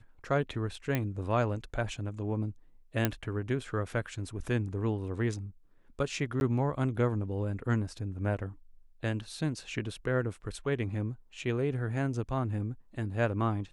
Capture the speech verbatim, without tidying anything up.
tried to restrain the violent passion of the woman, and to reduce her affections within the rules of reason. But she grew more ungovernable and earnest in the matter. And since she despaired of persuading him, she laid her hands upon him, and had a mind